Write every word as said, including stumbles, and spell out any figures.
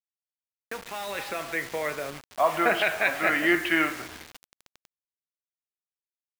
He'll polish something for them. I'll do, I'll do a YouTube